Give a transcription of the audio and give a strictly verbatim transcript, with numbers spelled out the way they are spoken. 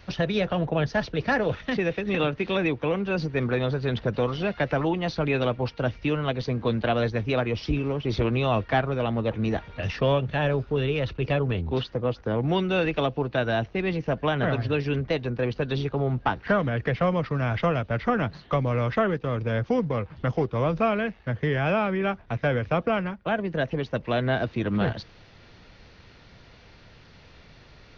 No sabia com començar a explicar-ho. Sí, de fet, l'article diu que l'onze de setembre de mil setecientos catorze Cataluña salió de la postración en la que se encontraba desde hacía varios siglos y se unió al carro de la modernidad. Això encara ho podria explicar-ho menys. Costa, costa. El Mundo dedica la portada a Cebes y Zaplana, tots dos juntets, entrevistats així com un pack. Home, es que somos una sola persona, como los árbitros de fútbol. Mejuto González, Mejía Dávila, Cebes Zaplana. L'àrbitre Cebes Zaplana afirma...